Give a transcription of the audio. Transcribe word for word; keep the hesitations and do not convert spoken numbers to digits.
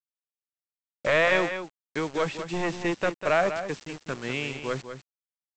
É, eu, eu gosto de receita prática assim também, gosto